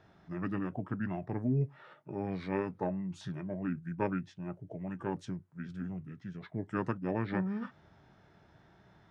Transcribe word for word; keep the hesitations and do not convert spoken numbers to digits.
nevedeli ako keby na prvú, že tam si nemohli vybaviť nejakú komunikáciu, vyzdvihnúť deti zo škôlky a tak ďalej, že mm-hmm.